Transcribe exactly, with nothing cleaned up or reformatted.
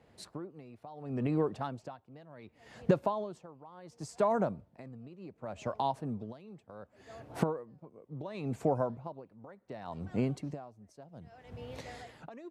Scrutiny following the New York Times documentary that follows her rise to stardom, and the media pressure often blamed her for blamed for her public breakdown in two thousand seven. A new